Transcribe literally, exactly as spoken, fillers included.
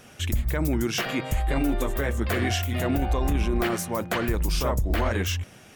Кому вершки, кому-то в кайфы корешки, кому-то лыжи на асфальт по лету, шапку варишь.